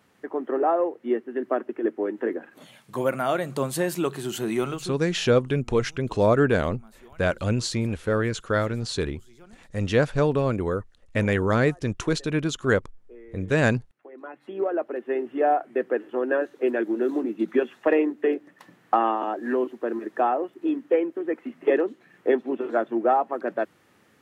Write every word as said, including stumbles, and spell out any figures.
controlado y este es el parte que le puedo entregar. Gobernador, entonces lo que sucedió en los... So they shoved and pushed and clawed her down, that unseen nefarious crowd in the city, and Jeff held on to her, and they writhed and twisted at his grip, and then... Fue masiva la presencia de personas en algunos municipios frente a los supermercados, intentos existieron en Fusagasugá, Facatativá.